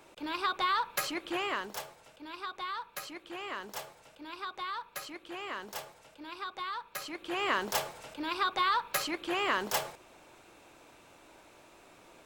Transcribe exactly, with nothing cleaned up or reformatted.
Can I help out? Sure can. Can I help out? Sure can. Can I help out? Sure can. Can I help out? Sure can. Can I help out? Sure can.